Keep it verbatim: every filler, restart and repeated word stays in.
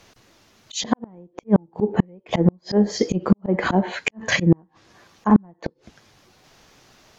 Charles a été en couple avec la danseuse et chorégraphe Katrina Amato.